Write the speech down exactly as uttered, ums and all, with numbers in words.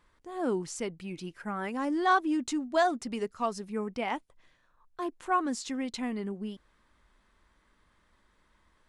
"No," said Beauty, crying, "I love you too well to be the cause of your death. I promise to return in a week."